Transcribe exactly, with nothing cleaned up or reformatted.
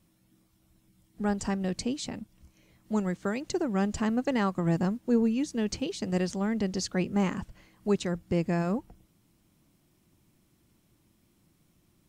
Runtime notation. When referring to the runtime of an algorithm, we will use notation that is learned in discrete math, which are big O,